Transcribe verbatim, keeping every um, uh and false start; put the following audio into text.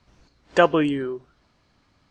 W